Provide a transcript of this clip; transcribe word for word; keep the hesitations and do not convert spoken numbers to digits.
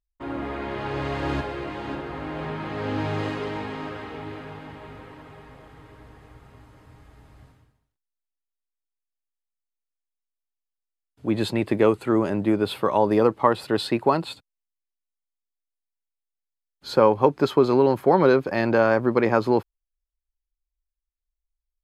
We just need to go through and do this for all the other parts that are sequenced. So hope this was a little informative and uh, everybody has a little